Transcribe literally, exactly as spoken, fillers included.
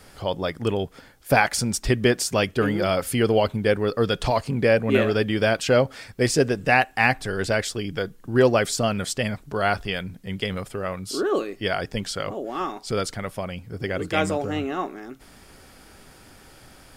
called like little facts and tidbits, like during mm-hmm. uh, Fear the Walking Dead or, or The Talking Dead, whenever yeah. they do that show. They said that that actor is actually the real life son of Stannis Baratheon in Game of Thrones. Really? Yeah, I think so. Oh, wow. So that's kind of funny that they got Those a Game guys of all Thrones. Hang out, man.